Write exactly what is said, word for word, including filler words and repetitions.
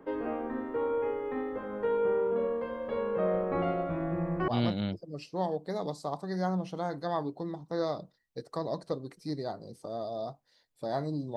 إمم، وعملت إمم. كذا مشروع وكده، بس أعتقد يعني مشاريع الجامعة بيكون محتاجة إتقان أكتر بكتير يعني. ف فيعني